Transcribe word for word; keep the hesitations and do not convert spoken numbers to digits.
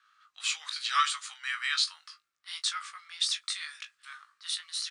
Of zorgt het juist ook voor meer weerstand? Nee, het zorgt voor meer structuur. Ja. Dus in de structuur